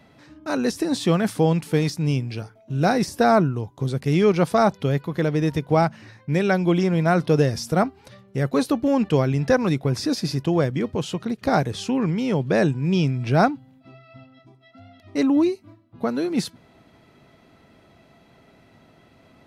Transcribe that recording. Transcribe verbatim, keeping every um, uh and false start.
all'estensione Font Face Ninja. La installo, cosa che io ho già fatto, ecco che la vedete qua nell'angolino in alto a destra, e a questo punto all'interno di qualsiasi sito web io posso cliccare sul mio bel ninja e lui, quando io mi